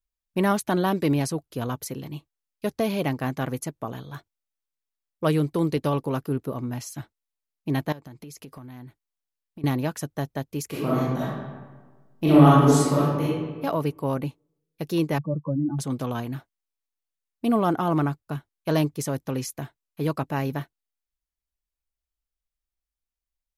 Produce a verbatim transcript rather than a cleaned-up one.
Minä ostan lämpimiä sukkia lapsilleni, jottei heidänkään tarvitse palella. Lojun tuntitolkulla kylpyommessa. Minä täytän tiskikoneen. Minä en jaksa täyttää tiskikoneenta. Minulla on bussikortti ja ovikoodi ja kiinteäkorkoinen asuntolaina. Minulla on almanakka ja lenkkisoittolista ja joka päivä